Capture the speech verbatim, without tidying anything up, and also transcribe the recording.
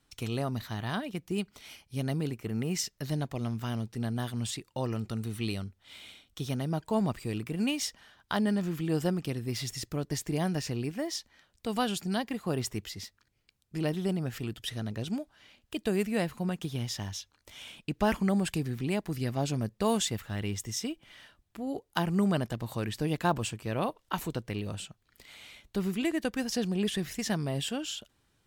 Και λέω με χαρά γιατί, για να είμαι ειλικρινής, δεν απολαμβάνω την ανάγνωση όλων των βιβλίων. Και για να είμαι ακόμα πιο ειλικρινής, αν ένα βιβλίο δεν με κερδίσει στις πρώτες τριάντα σελίδες, το βάζω στην άκρη χωρίς τύψεις. Δηλαδή δεν είμαι φίλη του ψυχαναγκασμού και το ίδιο εύχομαι και για εσάς. Υπάρχουν όμως και βιβλία που διαβάζω με τόση ευχαρίστηση που αρνούμαι να τα αποχωριστώ για κάμποσο καιρό αφού τα τελειώσω. Το βιβλίο για το οποίο θα σας μιλήσω ευθύς αμέσως